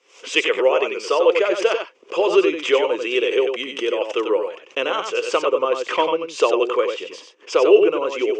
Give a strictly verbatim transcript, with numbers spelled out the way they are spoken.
Sick of riding the solar coaster? Positive John is here to help you get off the ride and answer some of the most common solar questions. So organise your